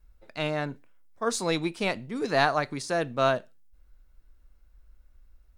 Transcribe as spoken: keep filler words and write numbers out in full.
And personally, we can't do that, like we said, but